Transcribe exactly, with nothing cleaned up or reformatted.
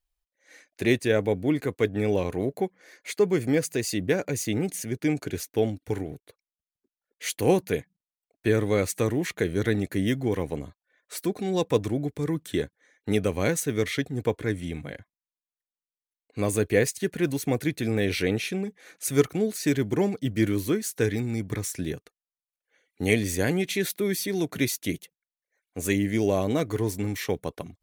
Третья бабулька подняла руку, чтобы вместо себя осенить святым крестом пруд. «Что ты?» Первая старушка, Вероника Егоровна, стукнула подругу по руке, не давая совершить непоправимое. На запястье предусмотрительной женщины сверкнул серебром и бирюзой старинный браслет. «Нельзя нечистую силу крестить», — заявила она грозным шепотом.